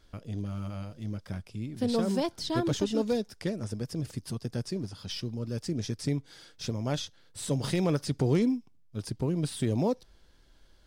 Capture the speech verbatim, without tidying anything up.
עם, ה, עם הקקי. ונובט שם? ופשוט פשוט נובט, כן. אז זה בעצם מפיצות את העצים, וזה חשוב מאוד לעצים. יש עצים שממש סומכים על הציפורים, על ציפורים מסוימות,